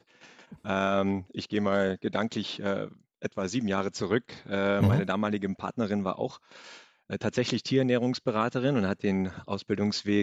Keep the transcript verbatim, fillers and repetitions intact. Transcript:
Ähm, ich gehe mal gedanklich äh, etwa sieben Jahre zurück. Äh, mhm. Meine damalige Partnerin war auch äh, tatsächlich Tierernährungsberaterin und hat den Ausbildungsweg